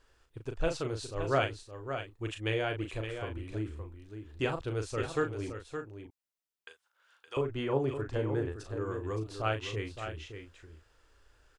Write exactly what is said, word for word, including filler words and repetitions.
If the pessimists are right, are right, which may I be kept from believing, the optimists are certainly, certainly, though it be only for ten minutes under a roadside shade tree.